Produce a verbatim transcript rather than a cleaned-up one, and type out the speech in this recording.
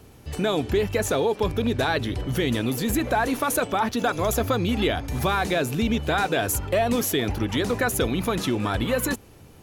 Não perca essa oportunidade. Venha nos visitar e faça parte da nossa família. Vagas limitadas. É no Centro de Educação Infantil Maria Cecília.